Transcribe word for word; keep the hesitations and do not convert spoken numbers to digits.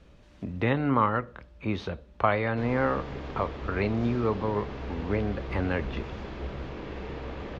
Denmark is a pioneer of renewable wind energy.